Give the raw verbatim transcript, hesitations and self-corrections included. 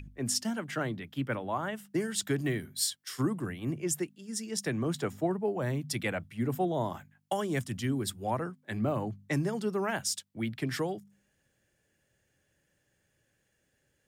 Instead of trying to keep it alive, there's good news. TruGreen is the easiest and most affordable way to get a beautiful lawn. All you have to do is water and mow, and they'll do the rest. Weed control,